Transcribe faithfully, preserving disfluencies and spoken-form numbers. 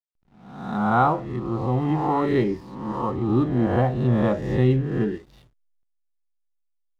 Well, it was only four days before he would be back in that same village.